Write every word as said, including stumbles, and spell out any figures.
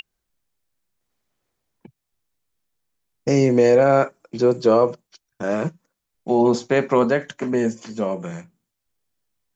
नहीं, मेरा जो जॉब है वो उस पे प्रोजेक्ट बेस्ड जॉब है।